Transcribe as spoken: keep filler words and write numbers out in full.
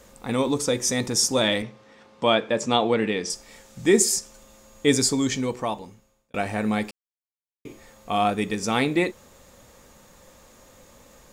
I know it looks like Santa's sleigh, but that's not what it is. This is a solution to a problem that I had in my uh, they designed it